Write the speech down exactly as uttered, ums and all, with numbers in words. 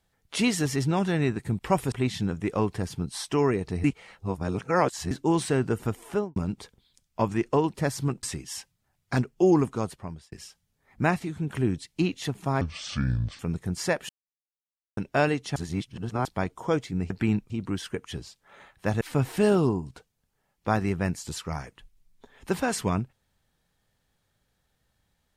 Jesus is not only the completion of the Old Testament story at a of Elgaros, is also the fulfillment of the Old Testament promises and all of God's promises. Matthew concludes each of five scenes from the conception and early chapters each by quoting the Hebrew scriptures that are fulfilled by the events described. The first one